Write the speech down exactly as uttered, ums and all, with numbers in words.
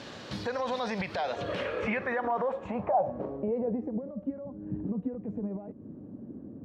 Tenemos unas invitadas. Si yo te llamo a dos chicas y ellas dicen, bueno, quiero, no quiero que se me vaya.